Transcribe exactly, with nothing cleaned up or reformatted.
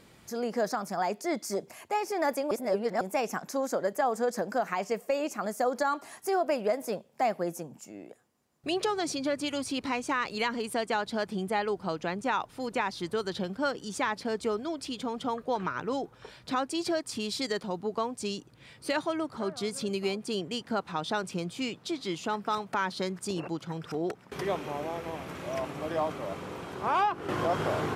是立刻上前来制止，但是呢，尽管人在场出手的轿车乘客还是非常的嚣张，最后被员警带回警局。 民众的行车记录器拍下一辆黑色轿车停在路口转角，副驾驶座的乘客一下车就怒气冲冲过马路，朝机车骑士的头部攻击。随后路口执勤的员警立刻跑上前去制止双方发生进一步冲突。你敢跑吗？啊，我撩手。啊，撩手。